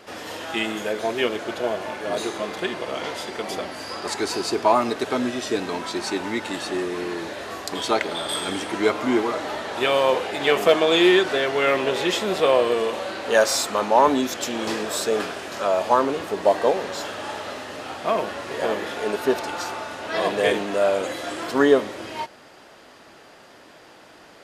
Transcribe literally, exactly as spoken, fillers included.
Et il a grandi en écoutant la radio country, voilà, c'est comme ça. Parce que ses parents n'étaient pas musiciens, donc c'est lui qui s'est... comme ça que la musique lui a plu, et voilà. Your, in your family, there were musicians or...? Yes, my mom used to sing uh, harmony for Buck Owens. Oh. Yeah, in the fifties. Oh, and okay. then uh, three of